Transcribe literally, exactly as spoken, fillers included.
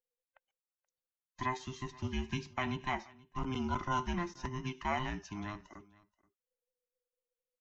Tras sus estudios de Hispánicas, Domingo Ródenas se dedica a la enseñanza.